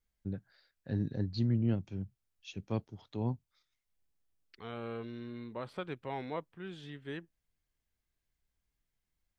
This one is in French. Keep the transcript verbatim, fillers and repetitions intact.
elle, elle diminue un peu. Je sais pas pour toi. Euh, bah, ça dépend. Moi, plus j'y vais,